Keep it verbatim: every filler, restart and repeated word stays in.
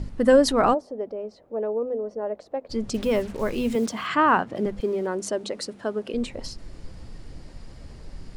But those were also the days when a woman was not expected to give or even to have an opinion on subjects of public interest.